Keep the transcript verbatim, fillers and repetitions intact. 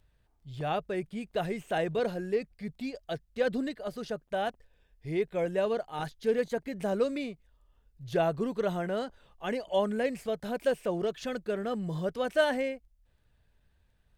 यापैकी काही सायबर हल्ले किती अत्याधुनिक असू शकतात हे कळल्यावर आश्चर्यचकित झालो मी. जागरूक राहणं आणि ऑनलाइन स्वतःचं संरक्षण करणं महत्त्वाचं आहे.